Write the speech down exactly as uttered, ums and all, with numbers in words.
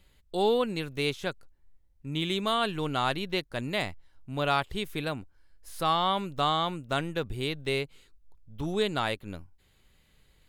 ओह् निर्देशक नीलिमा लोनारी दे कन्नै मराठी फिल्म साम दाम दंड भेद दे दुए नायक न।